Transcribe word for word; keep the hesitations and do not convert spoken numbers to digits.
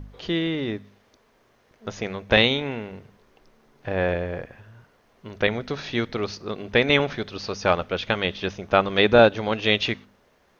que, assim, não tem, é, não tem muito filtro, não tem nenhum filtro social, né, praticamente. De, assim, tá no meio da- de um monte de gente